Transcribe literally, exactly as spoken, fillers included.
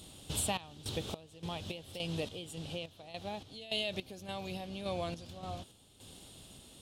sounds, because it might be a thing that isn't here forever. Yeah, yeah, because now we have newer ones as well.